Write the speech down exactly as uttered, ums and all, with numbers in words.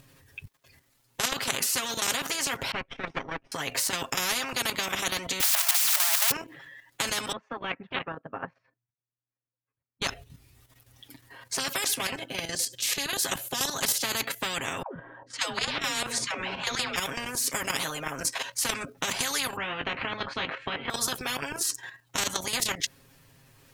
Okay, so a lot of these are pictures, it looks like. So I am going to go ahead and do and then we'll select for both of us. Yep. So the first one is choose a full aesthetic photo. So we have some hilly mountains, or not hilly mountains, some a hilly road that kind of looks like foothills of mountains. Uh, the leaves are